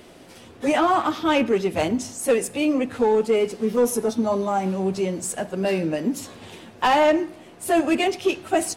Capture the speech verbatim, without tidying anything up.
We are a hybrid event, so it's being recorded. We've also got an online audience at the moment. Um, so we're going to keep questions